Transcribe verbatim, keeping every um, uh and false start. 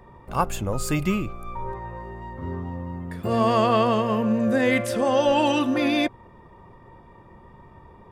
Optional C D. Come, they told me.